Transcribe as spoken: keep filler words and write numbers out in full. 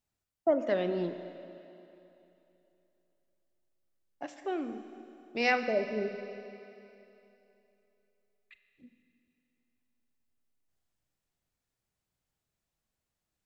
التمانين. اصلا مية وتلاتين.